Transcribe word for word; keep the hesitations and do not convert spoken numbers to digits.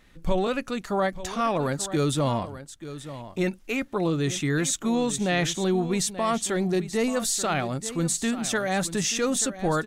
Politically correct Politically tolerance, correct goes, tolerance on. goes on. In April of this In year, April schools this year, nationally schools will be sponsoring the Day of Silence when students are asked to show support